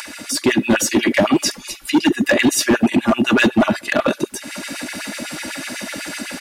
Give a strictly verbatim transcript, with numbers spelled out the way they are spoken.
Sie gelten als elegant, viele Details werden in Handarbeit nachgearbeitet.